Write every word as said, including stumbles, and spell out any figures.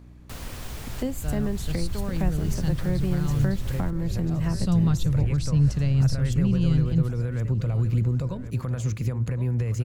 This the, demonstrates the, the presence really of the Caribbean's first farmers and inhabitants. So much of what we're seeing today in social media. w w w punto la weekly punto com y con una suscripción premium de